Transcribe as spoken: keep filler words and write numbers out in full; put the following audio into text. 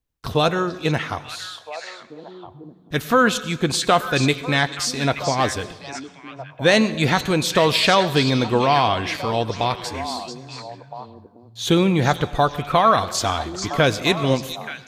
Clutter in a house. At first, you can stuff the knickknacks in a closet. Then you have to install shelving in the garage for all the boxes. Soon you have to park the car outside because it won't